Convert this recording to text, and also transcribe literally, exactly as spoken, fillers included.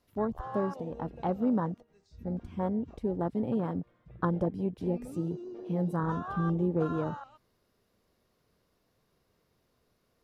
fourth Thursday of every month from ten to eleven a m on W G X C Hands On Community Radio.